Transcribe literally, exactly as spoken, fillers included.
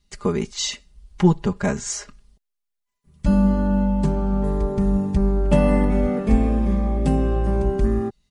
Petković, putokaz.